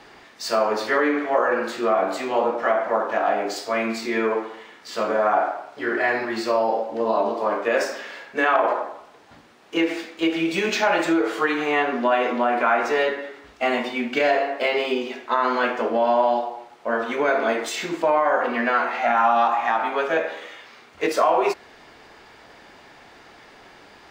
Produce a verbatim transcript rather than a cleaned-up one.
So it's very important to uh, do all the prep work that I explained to you so that your end result will uh, look like this. Now, if, if you do try to do it freehand like, like I did, and if you get any on like the wall, or if you went like too far and you're not ha happy with it, it's always